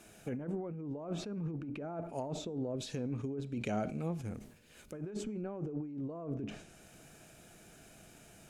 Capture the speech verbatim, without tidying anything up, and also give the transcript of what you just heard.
And everyone who loves him who begot also loves him who is begotten of him. By this we know that we love the